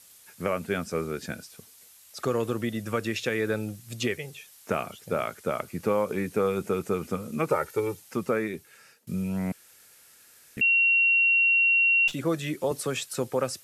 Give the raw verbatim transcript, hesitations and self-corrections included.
gwarantująca zwycięstwo. Skoro odrobili dwadzieścia jeden w dziewięć. Tak, właśnie. tak, tak. I to, i to, to, to, to no tak, to tutaj... Mm... Jeśli chodzi o coś, co po raz